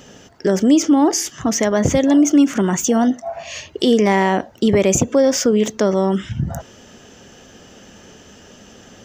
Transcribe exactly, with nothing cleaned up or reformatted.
los mismos, o sea, va a ser la misma información y, la, y veré si puedo subir todo